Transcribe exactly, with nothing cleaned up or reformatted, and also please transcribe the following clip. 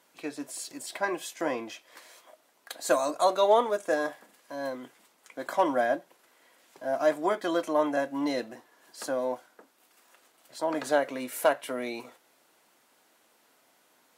because it's it's kind of strange. So I'll I'll go on with the um, the Conrad. Uh, I've worked a little on that nib, so it's not exactly factory